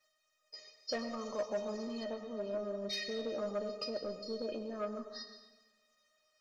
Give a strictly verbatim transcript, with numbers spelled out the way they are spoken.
cyangwa ngo ubone yaravuye mu ishuri umureke ugire inama